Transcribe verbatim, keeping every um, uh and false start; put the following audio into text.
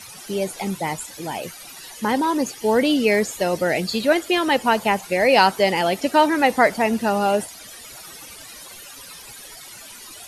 happiest and best life. My mom is forty years sober, and she joins me on my podcast very often. I like to call her my part-time co-host.